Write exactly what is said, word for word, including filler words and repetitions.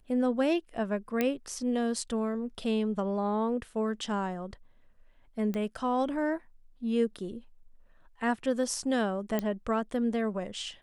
In the wake of a great snowstorm came the longed-for child, and they called her Yuki, after the snow that had brought them their wish.